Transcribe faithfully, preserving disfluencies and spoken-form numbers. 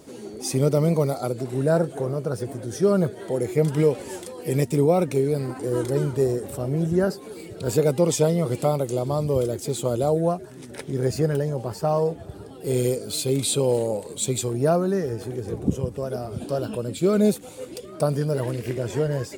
sino también con articular con otras instituciones. Por ejemplo, en este lugar que viven eh, veinte familias, hace catorce años que estaban reclamando el acceso al agua y recién el año pasado eh, se, hizo, se hizo viable, es decir, que se puso toda la, todas las conexiones, están teniendo las bonificaciones